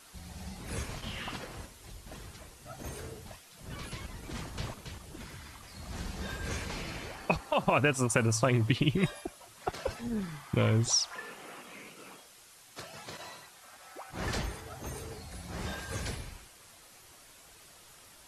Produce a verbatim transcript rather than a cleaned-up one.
Oh, that's a satisfying beam. Nice.